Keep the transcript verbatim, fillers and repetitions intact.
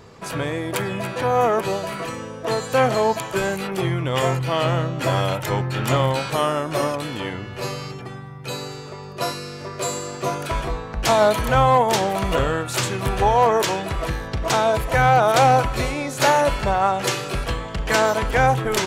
It's Major Garble, but they're hoping you no harm, not hoping no harm on you. I've no nerves to warble, I've got knees that knock, got a gut who